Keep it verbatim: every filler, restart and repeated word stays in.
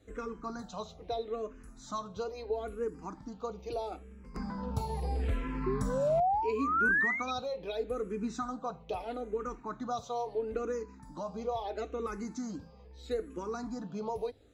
Medical college hospital रो surgery ward रे भर्ती करथिला। एही दुर्घटना रे ड्राइवर विभीषण को डाण गोड़ कटिबा सह मुंडरे गभीर आघात लागिची। से बलांगीर भीमभोई